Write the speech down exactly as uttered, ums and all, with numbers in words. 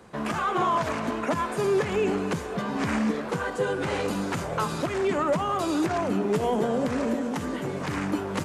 Come on, cry to me, cry to me. When you're all alone,